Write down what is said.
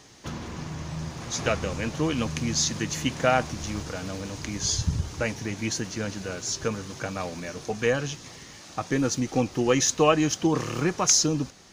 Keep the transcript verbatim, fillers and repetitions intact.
cidadão entrou, ele não quis se identificar, pediu para não, ele não quis dar entrevista diante das câmeras do canal Homero Roberge, apenas me contou a história e eu estou repassando